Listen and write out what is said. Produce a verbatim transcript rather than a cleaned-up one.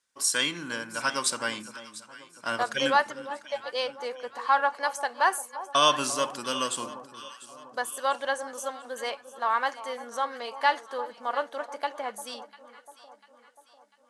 تسعين ل- لحاجة وسبعين. أنا طب بتكلم. دلوقتي ممكن تعمل ايه؟ ت- تحرك نفسك بس. اه بالظبط، ده اللي أقصده. بس برضو لازم نظام غذائي، لو عملت نظام كلت واتمرنت ورحت كلت هتزيد.